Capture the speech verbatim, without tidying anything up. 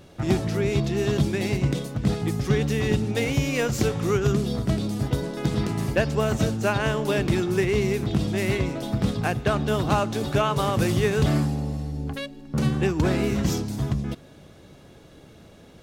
You treated me, you treated me as so cruel. That was the time when you left me. I don't know how to come over you. The ways